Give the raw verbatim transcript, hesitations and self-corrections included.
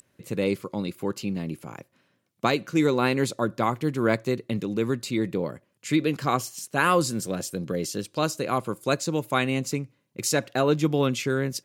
today for only fourteen ninety-five. Bite Clear aligners are doctor-directed and delivered to your door. Treatment costs thousands less than braces, plus they offer flexible financing, accept eligible insurance,